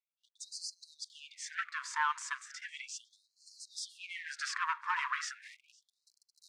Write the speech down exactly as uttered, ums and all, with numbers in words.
Selective sound sensitivity. It was discovered pretty recently.